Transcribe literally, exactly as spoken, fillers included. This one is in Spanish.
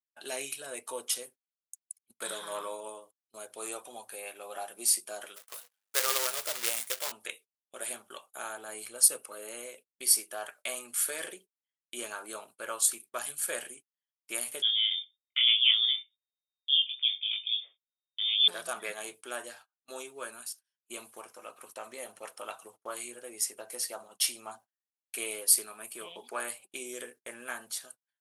la isla de coche, pero no Ajá. lo no he podido como que lograr visitarlo, pues. Pero lo bueno también es que ponte, por ejemplo, a la isla se puede visitar en ferry y en avión, pero si vas en ferry, tienes que ir Ujú. también hay playas muy buenas y en Puerto La Cruz también. En Puerto La Cruz puedes ir de visita que se llama Mochima, que si no me equivoco Ok. puedes ir en lancha